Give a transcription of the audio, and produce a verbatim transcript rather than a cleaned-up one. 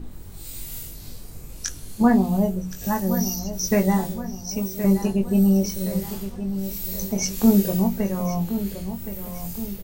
Bueno, a ver, claro, bueno, es verdad, bueno, simplemente que tienen ese, ese punto, ¿no? Pero, ese punto, ¿no? Pero